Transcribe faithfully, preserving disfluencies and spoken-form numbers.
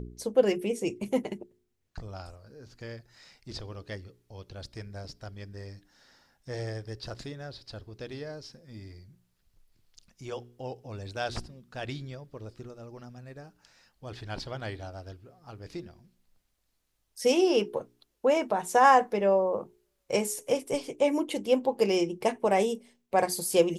súper difícil. Claro, es que, y seguro que hay otras tiendas también de, eh, de chacinas, charcuterías, y, y o, o- o les das un cariño, por decirlo de alguna manera, o al final se van a ir a dar del- al vecino. Sí, pu- puede pasar, pero es, es, es, es mucho tiempo que le dedicas por ahí para sociabilizar